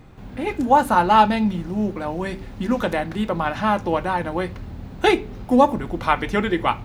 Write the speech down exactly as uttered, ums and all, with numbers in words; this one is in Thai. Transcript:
เอ๊ะกูว่าซาร่าแม่งมีลูกแล้วเว้ยมีลูกกับแดนดี้ประมาณห้าตัวได้นะเว้ยเฮ้ยกูว่ากูเดี๋ยวกูพาไปเที่ยวด้วยดีกว่า